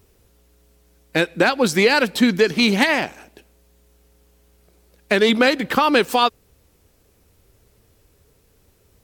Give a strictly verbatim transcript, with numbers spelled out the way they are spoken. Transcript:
And that was the attitude that he had. And he made the comment, Father,